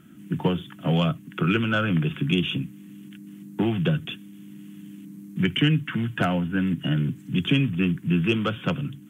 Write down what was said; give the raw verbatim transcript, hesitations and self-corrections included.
because our preliminary investigation proved that between two thousand and between the December seventh